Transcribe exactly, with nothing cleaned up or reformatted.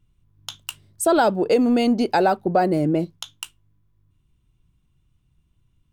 Salah bụ emume ndị Alakụba na-eme.